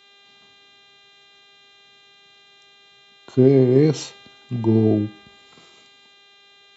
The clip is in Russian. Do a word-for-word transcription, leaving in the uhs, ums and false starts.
кс гоу